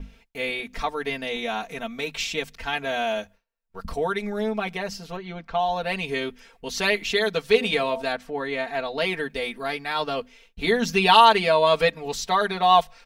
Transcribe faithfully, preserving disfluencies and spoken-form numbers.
a covered in a uh, in a makeshift kind of recording room, I guess is what you would call it. Anywho, we'll say, share the video of that for you at a later date. Right now, though, here's the audio of it, and we'll start it off